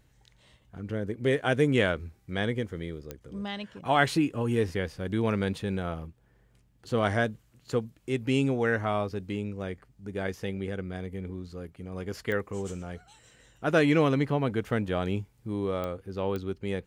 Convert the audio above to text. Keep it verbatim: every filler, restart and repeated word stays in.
I'm trying to think. But I think, yeah, Mannequin for me was like the... Mannequin. Oh, actually, oh, yes, yes. I do want to mention... Uh, so I had... So it being a warehouse, it being like the guy saying we had a mannequin who's like, you know, like a scarecrow with a knife. I thought, you know what, let me call my good friend Johnny, who uh, is always with me at